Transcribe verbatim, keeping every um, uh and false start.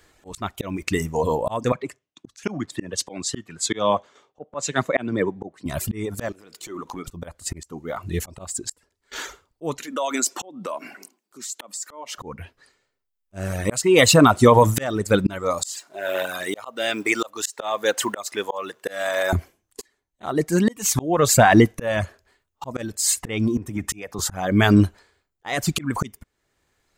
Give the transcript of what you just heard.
och snackar om mitt liv. Och, och, ja, det har varit ett otroligt fin respons hittills. Så jag hoppas jag kan få ännu mer bokningar. För det är väldigt, väldigt kul att komma ut och berätta sin historia. Det är fantastiskt. Och till dagens podd då. Gustav Skarsgård. Eh, jag ska erkänna att jag var väldigt, väldigt nervös. Eh, jag hade en bild av Gustav. Jag trodde han skulle vara lite, ja, lite, lite svår och så här. Lite, ha väldigt sträng integritet och så här. Men nej, jag tycker det blev skit.